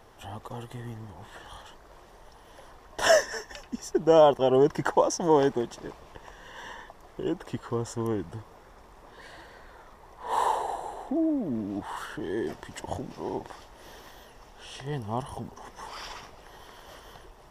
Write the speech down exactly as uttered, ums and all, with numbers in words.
რა კარგი ვინ მოვიღარ. ისე დაარტყა რომ მეთქი ქვას მოედო ჭი. მეთქი ქვას მოედო. ჰუ, შე, ფიჭო ხუმრობ. შენ არ ხუმრობ.